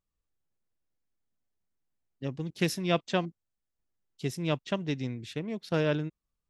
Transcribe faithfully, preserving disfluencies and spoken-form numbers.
Ya bunu kesin yapacağım, kesin yapacağım dediğin bir şey mi, yoksa hayalin